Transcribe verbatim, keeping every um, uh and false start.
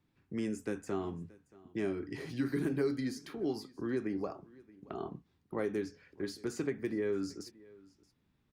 means that um, you know you're going to know these tools really well, um, right? There's there's specific videos